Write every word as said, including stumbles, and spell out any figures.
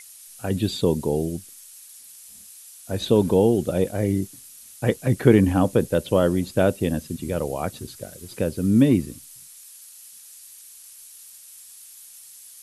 I just saw gold. I saw gold. I, I, I, I couldn't help it. That's why I reached out to you and I said, you got to watch this guy. This guy's amazing.